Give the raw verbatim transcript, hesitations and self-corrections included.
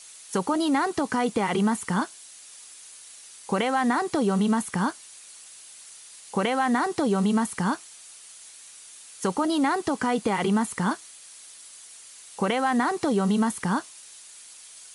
そこに何と書いてありますか？これは何と読みますか？これは何と読みますか？そこに何と書いてありますか？これは何と読みますか？